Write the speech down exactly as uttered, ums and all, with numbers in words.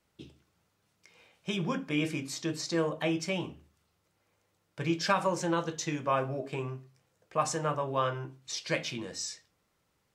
He would be if he'd stood still eighteen. But he travels another two by walking, plus another one stretchiness.